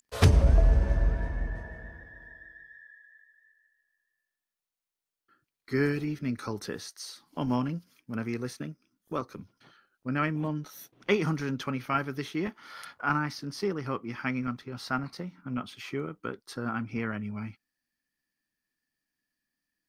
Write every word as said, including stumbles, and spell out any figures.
Good evening, cultists, or morning, whenever you're listening. Welcome. We're now in month eight hundred twenty-five of this year, and I sincerely hope you're hanging on to your sanity. I'm not so sure, but uh, I'm here anyway.